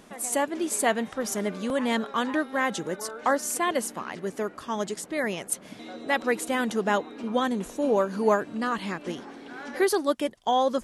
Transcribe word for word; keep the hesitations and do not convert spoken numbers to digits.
seventy-seven percent of U N M undergraduates are satisfied with their college experience. That breaks down to about one in four who are not happy. Here's a look at all the